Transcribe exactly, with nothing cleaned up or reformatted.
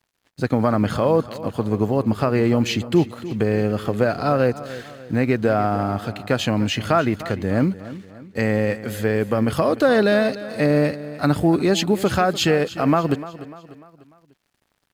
זה כמובן המחאות, הולכות וגוברות, מחר יהיה יום שיתוק ברחבי הארץ, נגד החקיקה שממשיכה להתקדם, ובמחאות האלה, אנחנו, יש גוף אחד שאמר